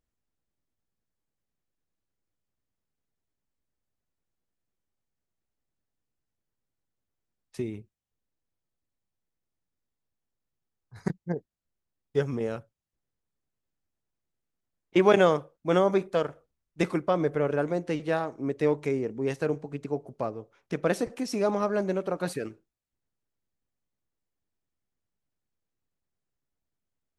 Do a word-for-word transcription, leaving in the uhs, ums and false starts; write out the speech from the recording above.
Sí, Dios mío. Y bueno, bueno, Víctor, discúlpame, pero realmente ya me tengo que ir. Voy a estar un poquitico ocupado. ¿Te parece que sigamos hablando en otra ocasión?